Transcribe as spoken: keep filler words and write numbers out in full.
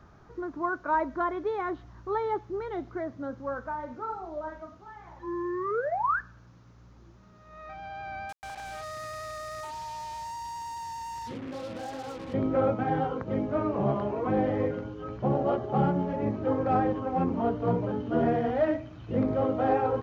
Christmas work, I've got a dash. Last minute Christmas work, I go like a flash. Jingle bells, jingle bells, jingle all the way. Oh, what fun it is to ride in a one-horse open sleigh. Jingle bells.